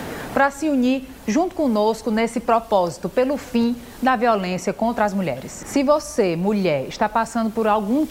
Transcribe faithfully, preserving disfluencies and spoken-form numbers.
para se unir junto conosco nesse propósito pelo fim da violência contra as mulheres. Se você, mulher, está passando por algum